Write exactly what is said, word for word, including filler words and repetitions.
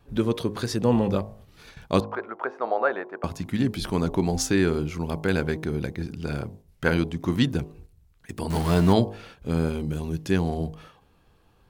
de votre précédent mandat. Alors, le précédent mandat, il a été particulier puisqu'on a commencé, je vous le rappelle, avec la, la période du Covid. Et pendant un an, euh, ben, on était en,